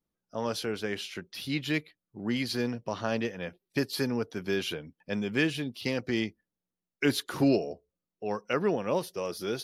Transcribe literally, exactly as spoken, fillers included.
unless there's a strategic reason behind it and it fits in with the vision. And the vision can't be, it's cool, or everyone else does this,